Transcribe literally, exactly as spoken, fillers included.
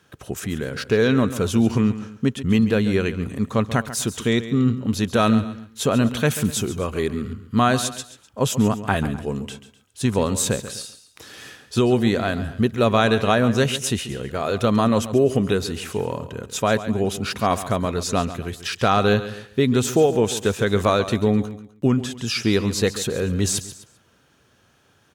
Profile erstellen und versuchen, mit Minderjährigen in Kontakt zu treten, um sie dann zu einem Treffen zu überreden, meist aus nur einem Grund: Sie wollen Sex. So wie ein mittlerweile dreiundsechzigjähriger alter Mann aus Bochum, der sich vor der zweiten großen Strafkammer des Landgerichts Stade wegen des Vorwurfs der Vergewaltigung und des schweren sexuellen Missbrauchs